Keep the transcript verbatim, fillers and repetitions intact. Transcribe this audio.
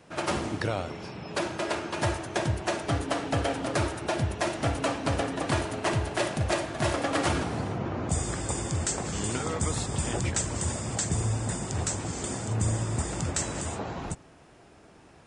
Grad. Nervous tension.